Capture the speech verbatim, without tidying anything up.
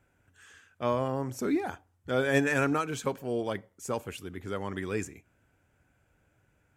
Um. So yeah, uh, and and I'm not just hopeful like selfishly because I want to be lazy.